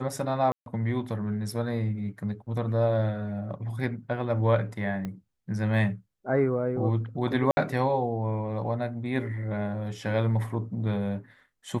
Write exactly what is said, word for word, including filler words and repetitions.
مثلا ألعب كمبيوتر. بالنسبة لي كان الكمبيوتر ده واخد أغلب وقت يعني زمان. ايوه ايوه. و- ودلوقتي هو و- وأنا كبير، آه، شغال المفروض سوفت